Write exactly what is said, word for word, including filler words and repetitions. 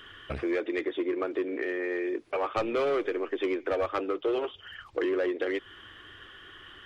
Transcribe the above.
La ciudad tiene que seguir manten- eh, trabajando, tenemos que seguir trabajando todos. Hoy el ayuntamiento